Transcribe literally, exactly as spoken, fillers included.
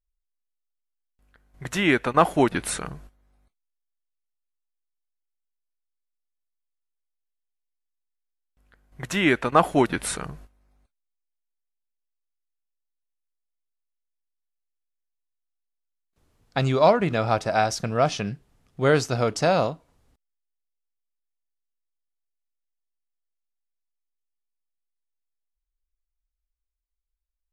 Где это находится? Где это находится? And you already know how to ask in Russian, where's the hotel?